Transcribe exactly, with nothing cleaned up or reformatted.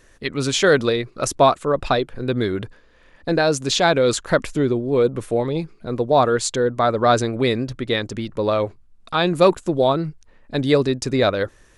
It was assuredly a spot for a pipe and a mood, and as the shadows crept through the wood before me, and the water stirred by the rising wind began to beat below, I invoked the one and yielded to the other.